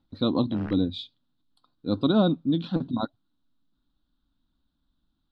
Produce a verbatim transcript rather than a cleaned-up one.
كده باخده ببلاش. هي طريقة نجحت مع